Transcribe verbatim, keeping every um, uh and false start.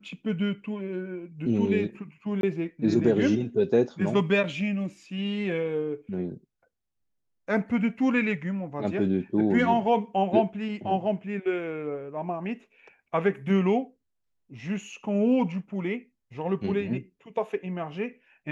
petit peu de, tout, euh, de tous les, Oui. tous tous les, les Les légumes. aubergines, peut-être, Les non? aubergines aussi, euh, Oui. un peu de tous les légumes, on va Un peu dire. de tout, Et puis on, oui. rem- on Le- remplit, on oui. remplit le- la marmite avec de l'eau jusqu'en haut du poulet. Genre le poulet, il Mhm. est tout à fait immergé. Et